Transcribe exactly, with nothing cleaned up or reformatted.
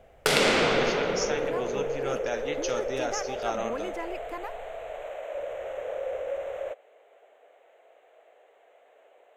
این سنگ بزرگی را در یک جاده اصلی قرار داد.